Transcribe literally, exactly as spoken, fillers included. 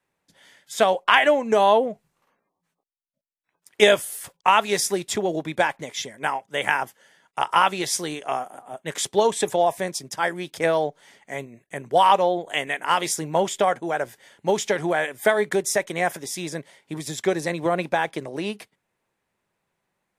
So I don't know if, obviously, Tua will be back next year. Now, they have, uh, obviously, uh, an explosive offense in Tyreek Hill and and Waddle, and then, obviously, Mostert, who had a Mostert, who had a very good second half of the season. He was as good as any running back in the league.